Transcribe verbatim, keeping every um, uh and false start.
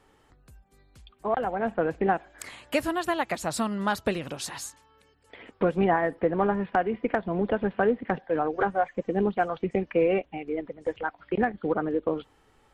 Hola, buenas tardes, Pilar. ¿Qué zonas de la casa son más peligrosas? Pues mira, tenemos las estadísticas, no muchas estadísticas, pero algunas de las que tenemos ya nos dicen que evidentemente es la cocina, que seguramente todos